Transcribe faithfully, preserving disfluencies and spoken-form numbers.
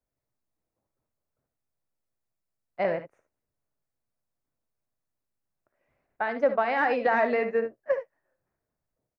Evet. Bence bayağı ilerledin.